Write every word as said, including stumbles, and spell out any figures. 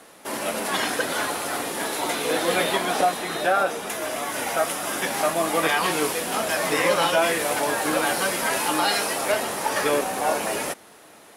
They're gonna give you something just. Some, someone gonna kill you. You're gonna die about you. So,